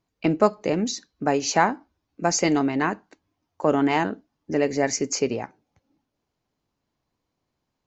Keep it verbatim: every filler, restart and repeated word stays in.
En poc temps, Baixar va ser nomenat coronel de l'exèrcit sirià.